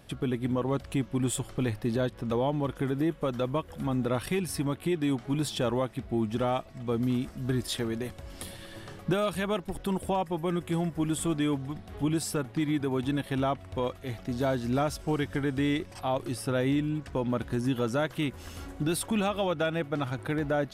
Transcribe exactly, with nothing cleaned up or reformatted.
چې په لګي مروت کې پولیسو خپل احتجاج ته دوام ورکړ دی. په دبق مندراخیل سیمه کې د یو پولیس چارواکي په اجرا بمی برید شوی دی. د خیبر پختونخوا په بنو کې هم پولیسو د یو پولیس سرتیری د وژنې خلاف په احتجاج لاس پورې کړی دی او اسرائیل په مرکزی غزا کې د سکول هغه ودانې په نښه کړې ده